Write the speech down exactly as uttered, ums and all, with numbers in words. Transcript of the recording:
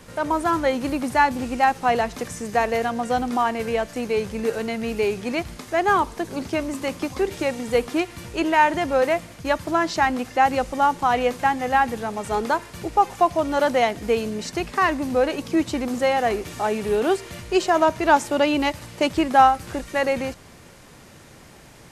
Ramazan'la ilgili güzel bilgiler paylaştık sizlerle. Ramazan'ın maneviyatı ile ilgili, önemiyle ilgili ve ne yaptık? Ülkemizdeki, Türkiye'mizdeki illerde böyle yapılan şenlikler, yapılan faaliyetler nelerdir Ramazan'da? Ufak ufak onlara değinmiştik. Her gün böyle iki üç ilimize yer ay ayırıyoruz. İnşallah biraz sonra yine Tekirdağ, Kırklareli,